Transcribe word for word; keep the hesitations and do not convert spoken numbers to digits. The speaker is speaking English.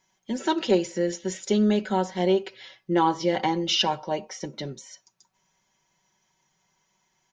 In some cases, the sting may cause headache, nausea, and shock-like symptoms.